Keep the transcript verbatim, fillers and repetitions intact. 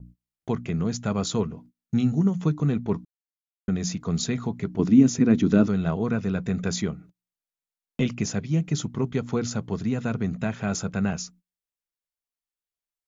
Porque no estaba solo. Ninguno fue con él por y consejo que podría ser ayudado en la hora de la tentación. El que sabía que su propia fuerza podría dar ventaja a Satanás,